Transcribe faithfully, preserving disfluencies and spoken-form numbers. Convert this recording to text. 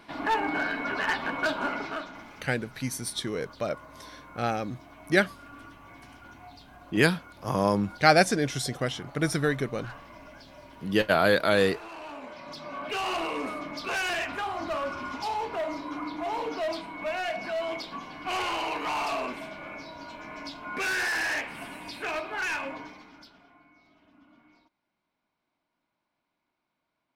kind of pieces to it. But um, yeah. Yeah. Um, God, that's an interesting question, but it's a very good one. Yeah, I... I...